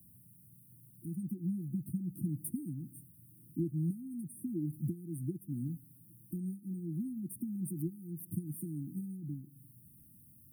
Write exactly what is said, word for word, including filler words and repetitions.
I think that we have become content with knowing the truth, God is with me, and yet in our real experience of life, kind of saying, yeah, but